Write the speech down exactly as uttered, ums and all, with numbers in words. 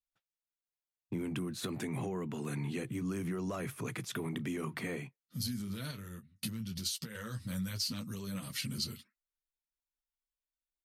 You endured something horrible, and yet you live your life like it's going to be okay. It's either that or give in to despair, and that's not really an option, is it?